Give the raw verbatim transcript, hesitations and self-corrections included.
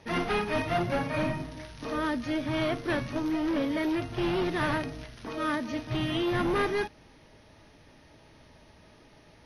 आज है प्रथम मिलन की रात, आज की अमर